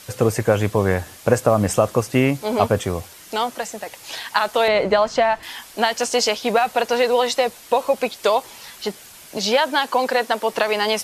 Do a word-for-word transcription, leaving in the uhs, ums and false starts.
ktorú si každý povie, prestávam jesť sladkosti uh-huh. a pečivo. No, presne tak. A to je ďalšia najčastejšia chyba, pretože je dôležité pochopiť to, že žiadna konkrétna potravina